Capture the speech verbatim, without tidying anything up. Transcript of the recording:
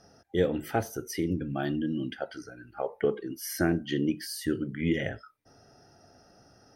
Er umfasste zehn Gemeinden und hatte seinen Hauptort in Saint-Genix-sur-Guiers.